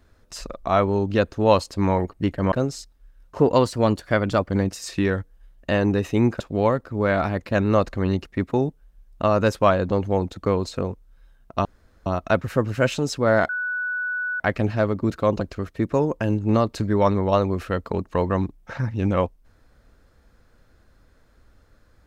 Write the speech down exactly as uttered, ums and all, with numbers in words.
I will get lost among big Americans who also want to have a job in I T sphere. And I think at work where I cannot communicate with people, uh, that's why I don't want to go. So uh, uh, I prefer professions where I can have a good contact with people and not to be one-on-one with a code program, you know.